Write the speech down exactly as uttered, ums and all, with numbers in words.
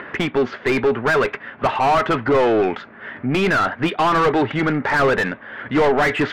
people's fabled relic, the Heart of Gold. Mina, the honorable human paladin, your righteous